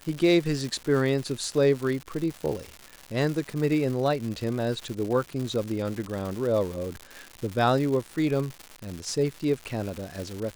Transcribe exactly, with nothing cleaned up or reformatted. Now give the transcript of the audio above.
He gave his experience of slavery pretty fully, and the committee enlightened him as to the workings of the Underground Railroad, the value of freedom, and the safety of Canada as a refuge.